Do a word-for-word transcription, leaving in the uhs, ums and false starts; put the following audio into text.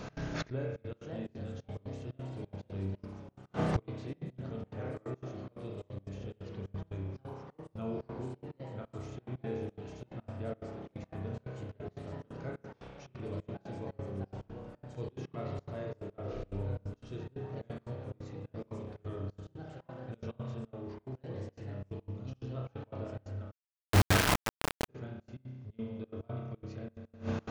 W tle wyraźnie widać okolice, w których stoi policyjny kontroler przychodzą do pomieszczenia, w którym stoi na łóżku. Na kościele leży mężczyzna w białych skórkich śpieweczkach i białych skarpetkach przykrywających głowę. Poduszka zostaje zebrana do głowy mężczyzny ręką policyjnego kontrolersy. Leżący na łóżku w pozycji na wrót mężczyzna przekłada ręce na sekwencji nieumundurowani policjanci